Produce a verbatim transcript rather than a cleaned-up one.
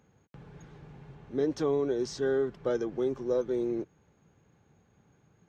Mentone is served by the Wink-Loving